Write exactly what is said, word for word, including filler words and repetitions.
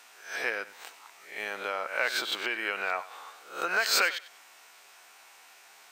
ahead and uh, exit the video now. The next section